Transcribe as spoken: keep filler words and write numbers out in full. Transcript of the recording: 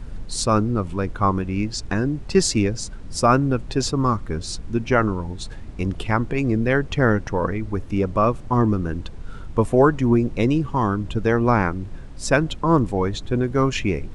son of Lycomedes, and Tisias, son of Tisimachus, the generals, encamping in their territory with the above armament, before doing any harm to their land, sent envoys to negotiate.